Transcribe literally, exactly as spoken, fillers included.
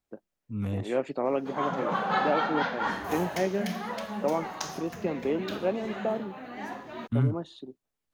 يعني ماشي. بيعرف يطلع لك، دي حاجة حلوة. ده أول حاجة. تاني حاجة، طبعا كريستيان بيل غني عن التعريف مم. كممثل.